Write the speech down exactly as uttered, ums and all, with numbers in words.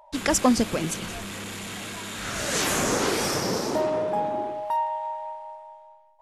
consecuencias.